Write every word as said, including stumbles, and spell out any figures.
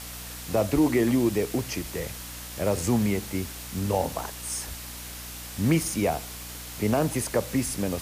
da druge ljude učite razumjeti novac. Misija financijska pismenost